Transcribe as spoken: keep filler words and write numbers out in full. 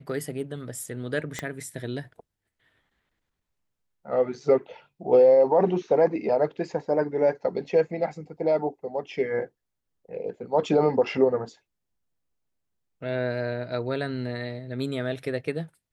كويسة جدا، بس المدرب مش عارف يستغلها. اه بالظبط. وبرضه السنه دي يعني انا كنت لسه هسألك دلوقتي، طب انت شايف مين احسن تلاتة لعبوا في ماتش في الماتش ده من برشلونه مثلا؟ آه، أولا آه، لامين يامال كده كده.